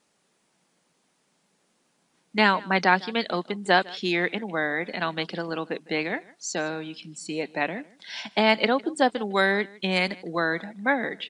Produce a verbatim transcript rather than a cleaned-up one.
Now, my document opens up here in Word, and I'll make it a little bit bigger so you can see it better. And it opens up in Word in Word Merge.